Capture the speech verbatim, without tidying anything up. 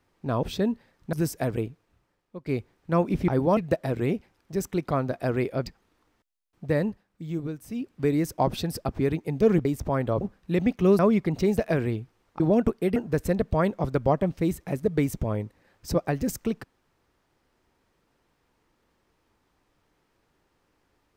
Now option, now this array. Okay, now if you, I want the array, just click on the array object. Then you will see various options appearing in the base point of. Let me close. Now you can change the array. You want to edit the center point of the bottom face as the base point. So I'll just click.